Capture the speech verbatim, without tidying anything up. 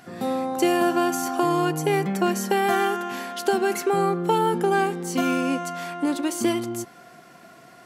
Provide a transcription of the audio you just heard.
где восходит твой свет, чтобы тьму поглотить, лишь бы сердце